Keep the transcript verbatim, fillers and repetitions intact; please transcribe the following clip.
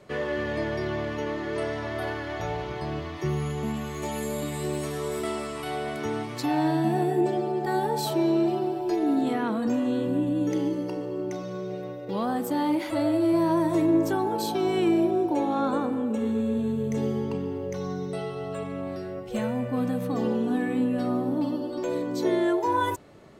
真的需要你，我在黑暗中寻光明。飘过的风儿哟，知我。